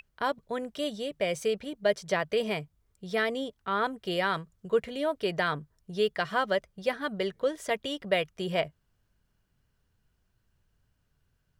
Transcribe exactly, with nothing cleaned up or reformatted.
अब उनके ये पैसे भी बच जाते हैं, यानी आम के आम, गुठलियों के दाम, ये कहावत यहाँ बिल्कुल सटीक बैठती है।